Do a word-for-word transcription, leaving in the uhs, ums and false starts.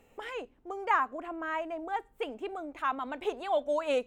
ไม่มึงด่ากูทำไมในเมื่อสิ่งที่มึงทำอ่ะมันผิดยิ่งกว่ากูอีก